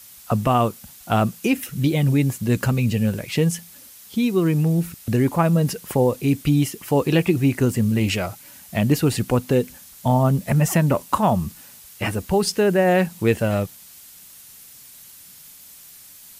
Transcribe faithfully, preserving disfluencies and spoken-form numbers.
about um, if B N wins the coming general elections, he will remove the requirements for A Ps for electric vehicles in Malaysia. And this was reported on M S N dot com. It has a poster there with a